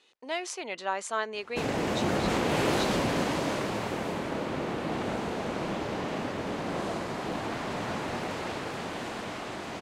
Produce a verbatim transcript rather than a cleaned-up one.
No sooner did I sign the agreement than she was engaged.